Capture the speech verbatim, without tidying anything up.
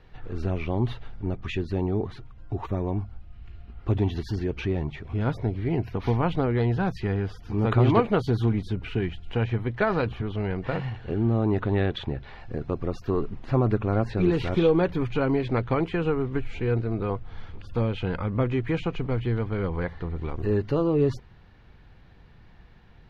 zarząd na posiedzeniu z uchwałą podjąć decyzję o przyjęciu. Jasny gwint, to poważna organizacja jest. No tak każdy... nie można sobie z ulicy przyjść. Trzeba się wykazać, rozumiem, tak? No niekoniecznie. Po prostu sama deklaracja... Ileś wystarczy. kilometrów trzeba mieć na koncie, żeby być przyjętym do stowarzyszenia. Ale bardziej pieszo czy bardziej rowerowo? Jak to wygląda? To jest